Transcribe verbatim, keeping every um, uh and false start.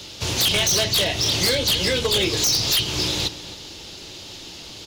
Can't let that. You're, you're the leader.